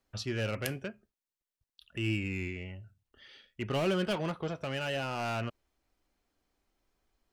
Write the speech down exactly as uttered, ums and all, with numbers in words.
así de repente. Y, y probablemente algunas cosas también haya...